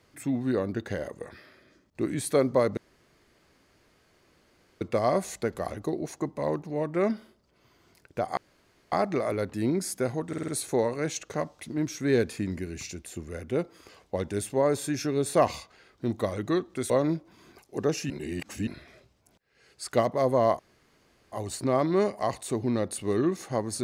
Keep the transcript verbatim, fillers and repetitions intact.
zu wie an der Kerbe. Da ist dann bei Bedarf der Galge aufgebaut worden. Der Adel allerdings, der hatte das Vorrecht gehabt, mit dem Schwert hingerichtet zu werden, weil das war eine sichere Sache. Mit dem Galge, das waren oder Schiene. Es gab aber Ausnahme. achtzehnhundertzwölf haben sie